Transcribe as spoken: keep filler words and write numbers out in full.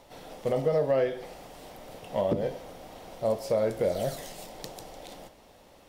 But I'm going to write on it, outside back.